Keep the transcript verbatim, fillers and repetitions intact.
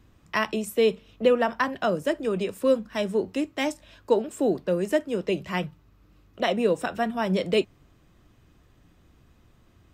a i xê đều làm ăn ở rất nhiều địa phương hay vụ kit test cũng phủ tới rất nhiều tỉnh thành. Đại biểu Phạm Văn Hòa nhận định,